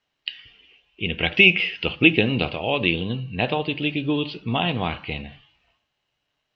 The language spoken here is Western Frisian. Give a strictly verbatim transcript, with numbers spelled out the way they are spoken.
Yn 'e praktyk docht bliken dat de ôfdielingen net altyd like goed meiinoar kinne.